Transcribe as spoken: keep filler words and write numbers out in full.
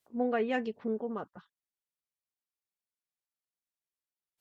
뭔가 이야기 궁금하다.